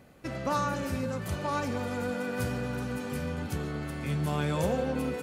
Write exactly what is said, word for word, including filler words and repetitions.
By the fire in my old